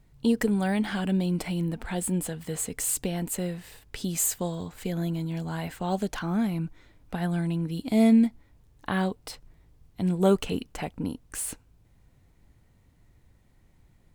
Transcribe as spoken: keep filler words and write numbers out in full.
You can learn how to maintain the presence of this expansive, peaceful feeling in your life all the time by learning the in, out, and locate techniques.